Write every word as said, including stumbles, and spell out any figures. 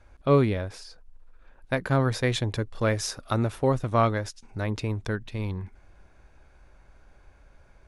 Oh yes. That conversation took place on the fourth of August, nineteen thirteen.